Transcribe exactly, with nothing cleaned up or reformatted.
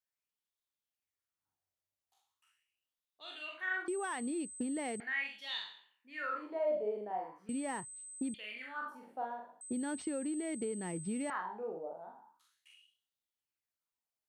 Odò Karu wà ní ìpínlẹ̀ Niger ní orílẹ̀-èdè Nàìjíríà. Ibẹ̀ ni wọ́n ti fa iná tí orílẹ̀-èdè Nàìjíríà ń lò wá.